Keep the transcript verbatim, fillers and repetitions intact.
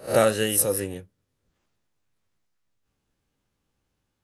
Estás aí sozinho.